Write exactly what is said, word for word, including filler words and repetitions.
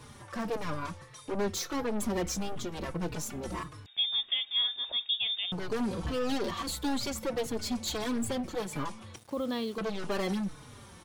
가게나와 오늘 추가 검사가 진행 중이라고 밝혔습니다. 중국은 확률 하수도 시스템에서 채취한 샘플에서 코로나십구를 유발하는